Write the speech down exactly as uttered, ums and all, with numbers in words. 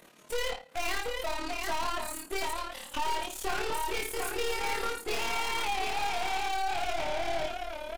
Du är fantastisk, har en chans precis mer mot dig.